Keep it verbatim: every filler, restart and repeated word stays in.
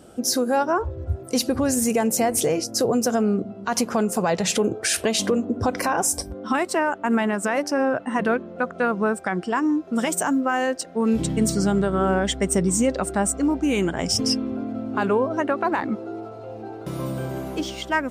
Zuhörer, ich begrüße Sie ganz herzlich zu unserem Artikon Verwalter-Sprechstunden-Podcast. Heute an meiner Seite Herr Doktor Wolfgang Lang, Rechtsanwalt und insbesondere spezialisiert auf das Immobilienrecht. Hallo, Herr Doktor Lang. Ich schlage